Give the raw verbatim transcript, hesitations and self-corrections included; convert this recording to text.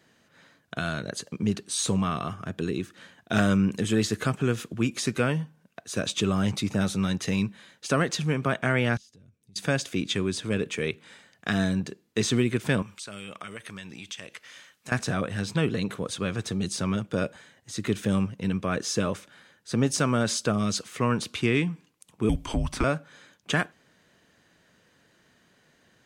Uh, that's Midsommar, I believe. Um, it was released a couple of weeks ago, so that's July twenty nineteen. It's directed and written by Ari Aster. His first feature was Hereditary, and it's a really good film, so I recommend that you check that out. It has no link whatsoever to Midsommar, but it's a good film in and by itself. So Midsommar stars Florence Pugh, Will Poulter, Jack